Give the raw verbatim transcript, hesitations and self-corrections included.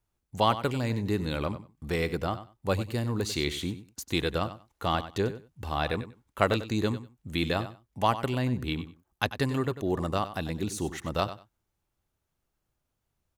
വാട്ടർലൈനിന്റെ നീളം, വേഗത, വഹിക്കാനുള്ള ശേഷി, സ്ഥിരത, കാറ്റ്, ഭാരം, കടൽത്തീരം, വില, വാട്ടർലൈൻ ബീം, അറ്റങ്ങളുടെ പൂർണ്ണത അല്ലെങ്കിൽ സൂക്ഷ്മത.